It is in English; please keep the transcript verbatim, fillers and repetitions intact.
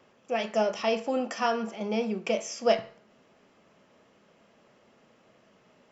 like a typhoon comes and then you get swept